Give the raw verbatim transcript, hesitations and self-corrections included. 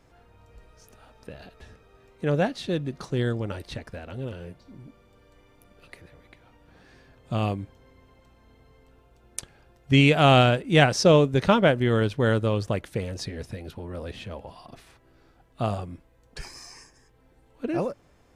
Stop that. You know, that should clear when I check that. I'm going to... Okay, there we go. Um, the, uh, yeah, so the combat viewer is where those, like, fancier things will really show off. Um, what is...